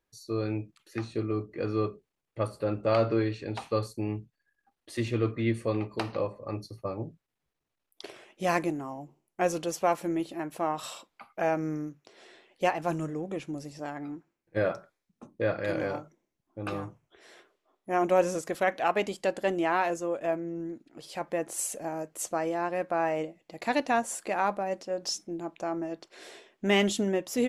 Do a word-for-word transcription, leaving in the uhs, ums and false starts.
so in Psychologie, also hast du dann dadurch entschlossen, Psychologie von Grund auf anzufangen? Ja, genau. Also das war für mich einfach, ähm, ja, einfach nur logisch, muss ich sagen. Ja, ja, ja, Genau, ja, ja. genau. Ja, und du hattest es gefragt, arbeite ich da drin? Ja, also ähm, ich habe jetzt äh, zwei Jahre bei der Caritas gearbeitet und habe da mit Menschen mit psy